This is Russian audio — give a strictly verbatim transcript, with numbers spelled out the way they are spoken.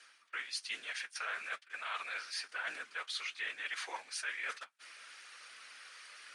провести неофициальное пленарное заседание для обсуждения реформы Совета.